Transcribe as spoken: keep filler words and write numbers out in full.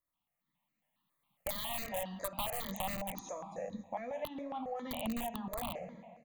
The man then provided his own life salted. Why would anyone want it any other way?